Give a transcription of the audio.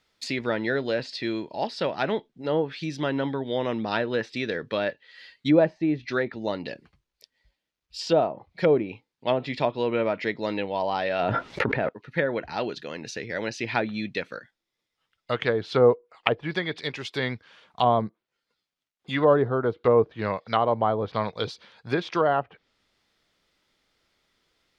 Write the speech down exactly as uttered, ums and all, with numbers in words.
receiver on your list who also, I don't know if he's my number one on my list either, but U S C's Drake London. So, Cody, why don't you talk a little bit about Drake London while I uh, prepare prepare what I was going to say here. I want to see how you differ. Okay, so I do think it's interesting. Um, you've already heard us both, you know, not on my list, not on the list. This draft,